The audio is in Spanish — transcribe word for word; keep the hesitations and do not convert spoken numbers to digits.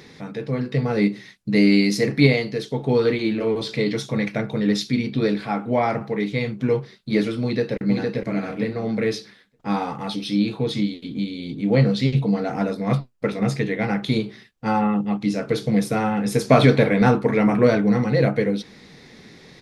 Ante todo el tema de, de serpientes, cocodrilos, que ellos conectan con el espíritu del jaguar, por ejemplo, y eso es muy determinante para darle nombres a, a sus hijos y, y- y bueno, sí, como a, la- a las nuevas personas que llegan aquí a, a pisar pues como esta, este espacio terrenal, por llamarlo de alguna manera, pero